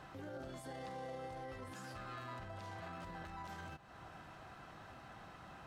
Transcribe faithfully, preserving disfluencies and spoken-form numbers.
Roses.